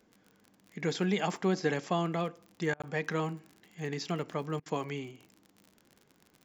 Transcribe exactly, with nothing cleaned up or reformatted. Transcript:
it was only afterwards that I found out their background and it's not a problem for me